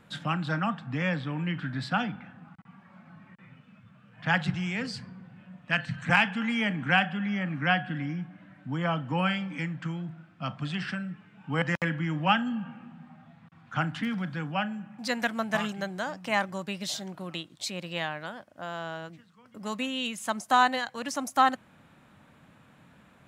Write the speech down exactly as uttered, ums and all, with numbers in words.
Funds are not theirs only to decide. Tragedy is that gradually and gradually and gradually we are going into a position where there will be one country with the one... Jantar Mandaril Nanda, K R Gopi Krishnan Kudi, Cheriyana, Gopi Samstana, Uru Samstana.